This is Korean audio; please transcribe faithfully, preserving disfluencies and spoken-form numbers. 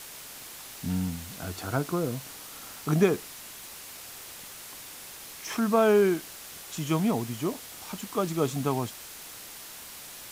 음, 아, 잘할 거예요. 근데 출발 지점이 어디죠? 파주까지 가신다고 하시...